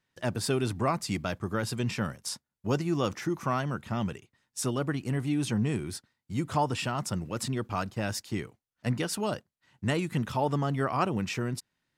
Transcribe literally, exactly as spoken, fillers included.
This episode is brought to you by Progressive Insurance. Whether you love true crime or comedy, celebrity interviews or news, you call the shots on what's in your podcast queue. And guess what? Now you can call them on your auto insurance.